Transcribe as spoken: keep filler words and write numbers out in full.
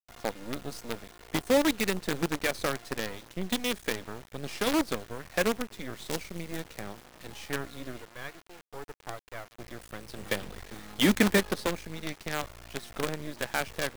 called Rootless Living. Before we get into who the guests are today, can you do me a favor? When the show is over, head over to your social media account and share either the magazine or the podcast with your friends and family. You can pick the social media account. Just go ahead and use the hashtag